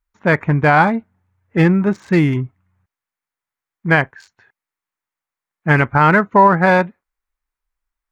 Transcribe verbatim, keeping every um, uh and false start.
that can die in the sea. Next. And upon her forehead